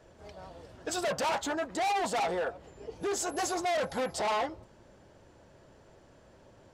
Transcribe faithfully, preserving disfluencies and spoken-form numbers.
This is a doctrine of devils out here. This is, this is not a good time.